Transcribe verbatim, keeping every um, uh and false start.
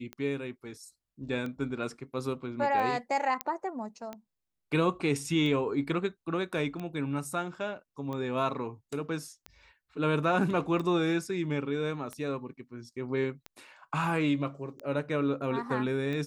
y piedra y pues ya entenderás qué pasó, pues me caí. Pero te raspaste mucho. Creo que sí, o- y creo que creo que caí como que en una zanja como de barro, pero pues la verdad me acuerdo de eso y me río demasiado porque pues que fue, ay, me acuerdo, ahora que hablo- hablé- te Ajá. hablé de